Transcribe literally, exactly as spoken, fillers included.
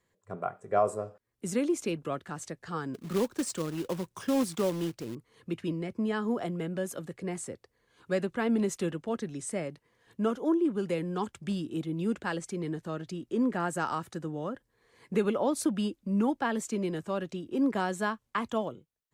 come back to Gaza. Israeli state broadcaster Khan broke the story of a closed-door meeting between Netanyahu and members of the Knesset, where the Prime Minister reportedly said, not only will there not be a renewed Palestinian Authority in Gaza after the war, there will also be no Palestinian Authority in Gaza at all.